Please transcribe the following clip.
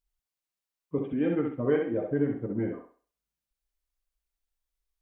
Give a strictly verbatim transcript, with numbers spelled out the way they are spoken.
Construyendo el saber y hacer enfermero.